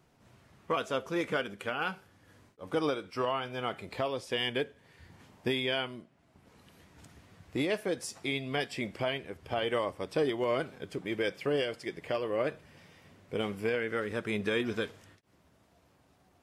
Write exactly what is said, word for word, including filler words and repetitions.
Right, so I've clear coated the car. I've got to let it dry and then I can colour sand it. The um, the efforts in matching paint have paid off. I'll tell you what, it took me about three hours to get the colour right, but I'm very, very happy indeed with it.